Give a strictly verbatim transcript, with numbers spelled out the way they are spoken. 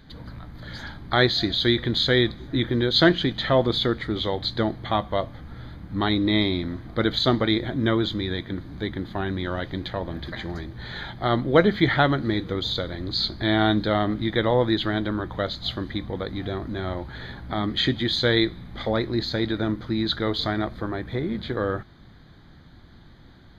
will come up first. I see. So you can say, you can essentially tell the search results don't pop up my name, but if somebody knows me, they can they can find me, or I can tell them to Correct. join. Um, what if you haven't made those settings and um, you get all of these random requests from people that you don't know? Um, should you say politely say to them, please go sign up for my page, or?